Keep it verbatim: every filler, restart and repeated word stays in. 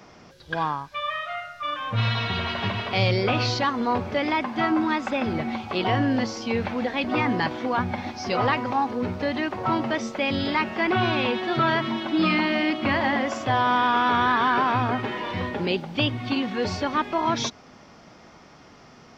trois. Elle est charmante, la demoiselle, et le monsieur voudrait bien, ma foi, sur la grande route de Compostelle, la connaître mieux que ça. Mais dès qu'il veut se rapprocher,